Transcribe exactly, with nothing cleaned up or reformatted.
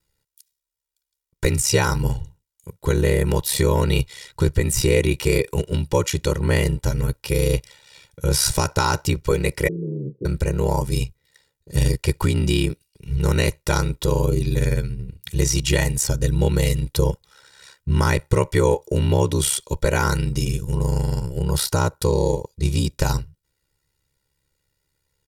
pensiamo, quelle emozioni, quei pensieri che un, un po' ci tormentano e che eh, sfatati poi ne creano sempre nuovi, eh, che quindi non è tanto il, l'esigenza del momento, ma è proprio un modus operandi, uno, uno stato di vita